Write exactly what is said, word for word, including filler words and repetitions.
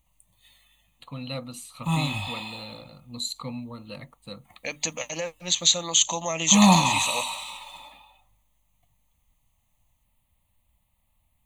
تكون لابس خفيف ولا نص كم ولا أكتر؟ بتبقى لابس مثلا نص كوم وعليه جاكيت خفيف أو